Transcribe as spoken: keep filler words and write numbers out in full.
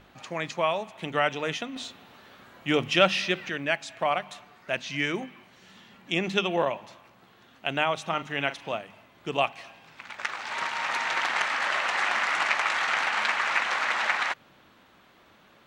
twenty twelve, congratulations. You have just shipped your next product, that's you, into the world. And now it's time for your next play. Good luck.